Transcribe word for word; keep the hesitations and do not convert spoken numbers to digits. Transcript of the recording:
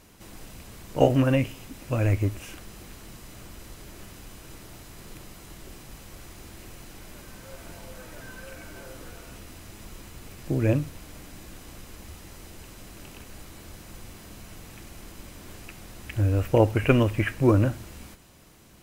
Brauchen wir nicht. Weiter geht's. Wo denn? Das braucht bestimmt noch die Spur, ne?